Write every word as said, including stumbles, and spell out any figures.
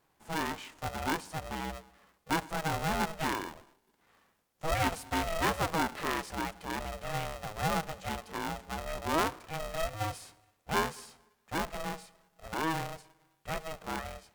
fish for the recipe, but for the real good. For it's been difficult translated during the War of the Gentiles when we worked in Venice, West, drunkenness, violence, drinking parties,